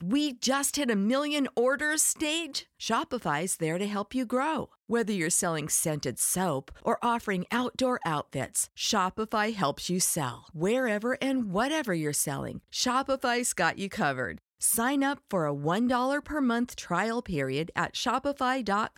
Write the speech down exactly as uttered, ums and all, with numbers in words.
we just hit a million orders stage? Shopify's there to help you grow. Whether you're selling scented soap or offering outdoor outfits, Shopify helps you sell. Wherever and whatever you're selling, Shopify's got you covered. Sign up for a one dollar per month trial period at shopify dot